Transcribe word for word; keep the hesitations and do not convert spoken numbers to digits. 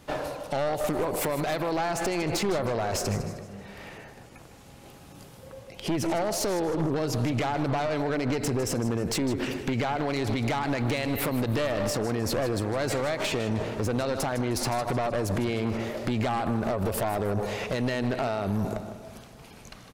all through, from everlasting and to everlasting. He's also was begotten, and we're going to get to this in a minute too, begotten when he was begotten again from the dead. So when his, at his resurrection is another time he's talked about as being begotten of the Father. And then um,